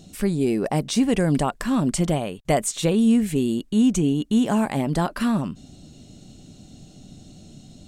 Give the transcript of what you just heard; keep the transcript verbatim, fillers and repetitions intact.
for you at Juvederm dot com today. That's J U V E D E R M dot com.